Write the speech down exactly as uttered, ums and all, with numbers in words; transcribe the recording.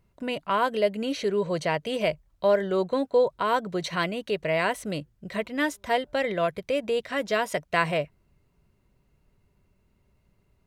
में आग लगनी शुरू हो जाती है और लोगों को आग बुझाने के प्रयास में घटनास्थल पर लौटते देखा जा सकता है।